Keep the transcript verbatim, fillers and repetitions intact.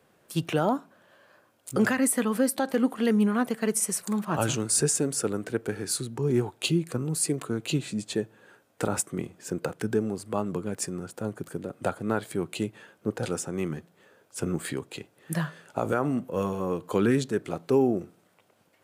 sticlă da. în care se lovesc toate lucrurile minunate care ți se spun în față. Ajunsesem să-L întreb pe Iisus, bă, e ok, că nu simt că e ok. Și zice, trust me, sunt atât de mulți bani băgați în ăsta, încât că d- dacă n-ar fi ok, nu te-ar lăsa nimeni să nu fie ok. Da. Aveam uh, colegi de platou